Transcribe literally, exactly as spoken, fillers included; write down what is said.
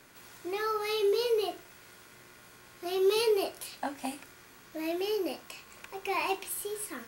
No, wait a minute. Wait a minute. Okay. Wait a minute. I got A B C song.